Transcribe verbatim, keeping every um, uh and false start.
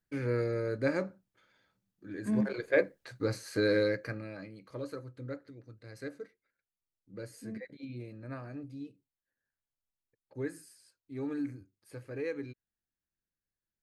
آآ دهب الأسبوع إمم. اللي فات، بس آه، كان يعني خلاص أنا كنت مرتّب وكنت هاسافر، بس إمم. جالي إن أنا عندي quiz يوم السفرية